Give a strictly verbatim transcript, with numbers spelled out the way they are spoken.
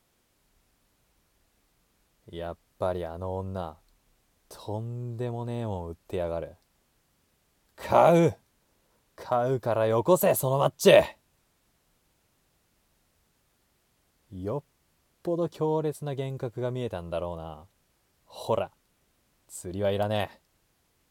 やっぱりあの女、とんでもねえもん売ってやがる。買う買うからよこせ、そのマッチ。よっぽど強烈な幻覚が見えたんだろうな。ほら、釣りはいらねえ。